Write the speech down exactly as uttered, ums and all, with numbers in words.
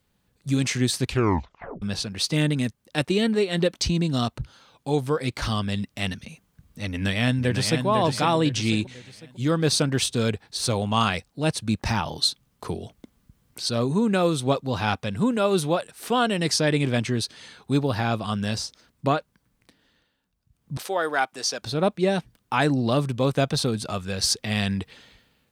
You introduce the character misunderstanding, and at the end they end up teaming up over a common enemy. And in the end, they're in just the like, end, well, just golly like, gee, like, you're misunderstood, so am I. Let's be pals. Cool. So who knows what will happen? Who knows what fun and exciting adventures we will have on this? But before I wrap this episode up, yeah, I loved both episodes of this, and